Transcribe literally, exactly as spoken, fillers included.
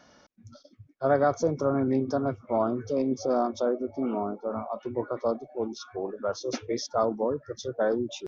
La ragazza entrò nell'Internet Point e iniziò a lanciare tutti i monitor a tubo catodico old school verso Space Cowboy per cercare di ucciderlo.